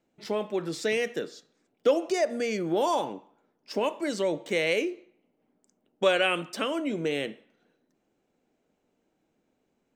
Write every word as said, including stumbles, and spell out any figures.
Trump or DeSantis. Don't get me wrong. Trump is okay. But I'm telling you, man,